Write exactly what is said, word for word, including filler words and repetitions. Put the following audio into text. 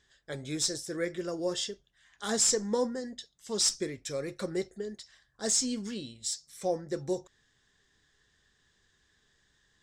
and uses the regular worship as a moment for spiritual recommitment as he reads from the book